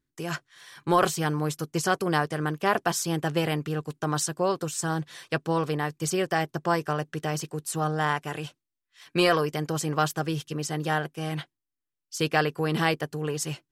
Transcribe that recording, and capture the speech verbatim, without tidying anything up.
minuuttia. Morsian muistutti satunäytelmän kärpäsientä veren pilkuttamassa koltussaan, ja polvi näytti siltä, että paikalle pitäisi kutsua lääkäri. Mieluiten tosin vasta vihkimisen jälkeen. Sikäli kuin häitä tulisi,